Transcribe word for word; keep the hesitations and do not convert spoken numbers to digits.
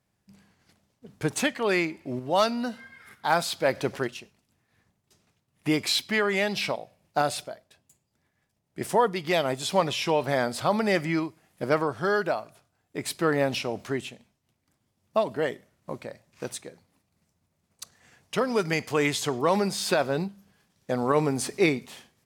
particularly one aspect of preaching, the experiential aspect. Before I begin, I just want a show of hands. How many of you have ever heard of experiential preaching? Oh, great. Okay, that's good. Turn with me, please, to Romans seven and Romans eight